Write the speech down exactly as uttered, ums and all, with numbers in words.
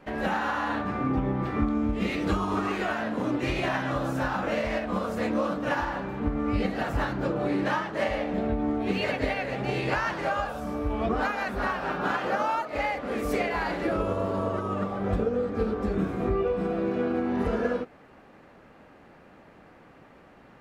Y tú y yo algún día nos sabremos encontrar. Mientras tanto, cuídate y que te bendiga Dios. No hagas nada malo que no hiciera yo.